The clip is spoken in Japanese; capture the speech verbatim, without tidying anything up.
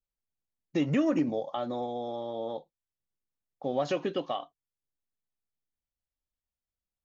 で、料理も、あのーこう和食とか、